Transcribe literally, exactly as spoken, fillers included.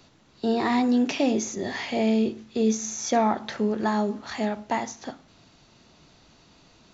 In any case, he is sure to love her best.